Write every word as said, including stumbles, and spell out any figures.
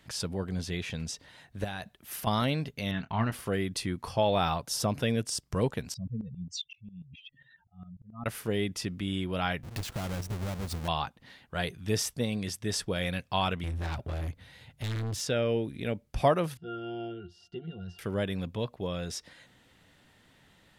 of organizations that find and aren't afraid to call out something that's broken, something that needs changed. Um, they're not afraid to be what I describe as the rebels of ought, right? This thing is this way and it ought to be that way. And so, you know, part of the stimulus for writing the book was